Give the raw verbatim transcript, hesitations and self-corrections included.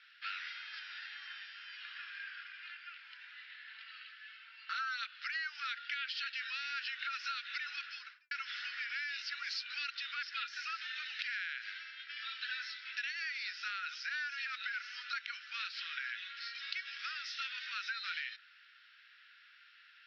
Abriu a caixa de mágicas, abriu a porteira o Fluminense, o Sport vai passando como quer. três a zero e a pergunta que eu faço, Ale, o que o Hans estava fazendo ali?